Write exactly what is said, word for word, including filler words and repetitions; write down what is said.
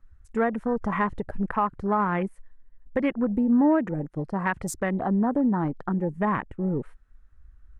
It's dreadful to have to concoct lies, but it would be more dreadful to have to spend another night under that roof.